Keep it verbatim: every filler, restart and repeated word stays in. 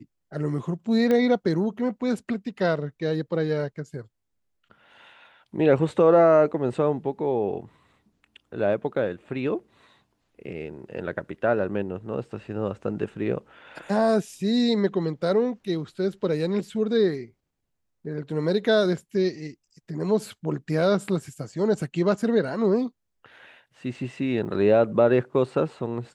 A lo mejor pudiera ir a Perú. ¿Qué me puedes platicar que haya por allá que hacer? Mira, justo ahora ha comenzado un poco la época del frío, en, en la capital al menos, ¿no? Está haciendo bastante frío. Ah, sí, me comentaron que ustedes por allá en el sur de, de Latinoamérica, de este, eh, tenemos volteadas las estaciones. Aquí va a ser verano, ¿eh? Sí, sí, sí, en realidad varias cosas son